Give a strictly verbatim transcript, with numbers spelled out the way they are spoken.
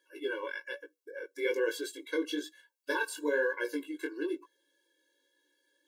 you know, the other assistant coaches. That's where I think you could really